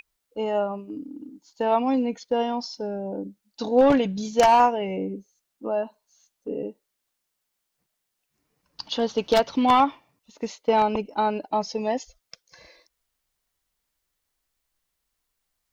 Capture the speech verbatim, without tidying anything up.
Et euh, c'était vraiment une expérience euh, drôle et bizarre et ouais, c'était. Je suis restée quatre mois parce que c'était un, un, un semestre.